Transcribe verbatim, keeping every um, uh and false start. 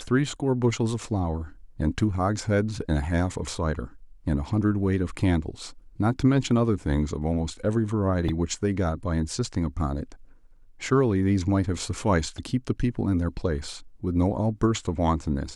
three score bushels of flour, and two hogsheads and a half of cider, and a hundred weight of candles, not to mention other things of almost every variety which they got by insisting upon it. Surely these might have sufficed to keep the people in their place, with no outburst of wantonness.